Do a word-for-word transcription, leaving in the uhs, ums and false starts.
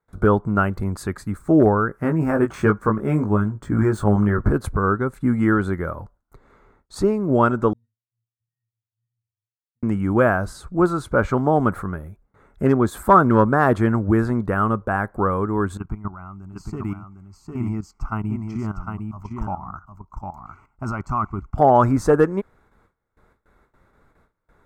built in nineteen sixty-four, and he had it shipped from England to his home near Pittsburgh a few years ago. Seeing one of the in the U S was a special moment for me, and it was fun to imagine whizzing down a back road or zipping around in a city in his tiny in his gem tiny of a car. Of a car. As I talked with Paul, he said that